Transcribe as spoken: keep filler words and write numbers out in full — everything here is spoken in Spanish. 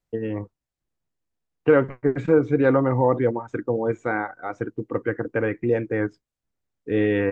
Eh, Creo que eso sería lo mejor, digamos, hacer como esa, hacer tu propia cartera de clientes,